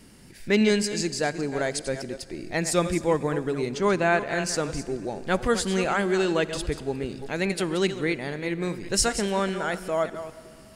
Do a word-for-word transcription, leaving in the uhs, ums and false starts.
Minions is exactly what I expected it to be, and some people are going to really enjoy that, and some people won't. Now personally, I really like Despicable Me. I think it's a really great animated movie. The second one, I thought...